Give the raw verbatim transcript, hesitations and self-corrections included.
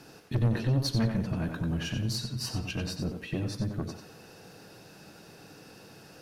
It includes McIntyre commissions such as the Piers Nichols.